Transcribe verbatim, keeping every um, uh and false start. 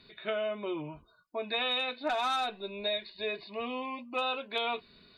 Make her move. One day it's hard, the next it's smooth, but a girl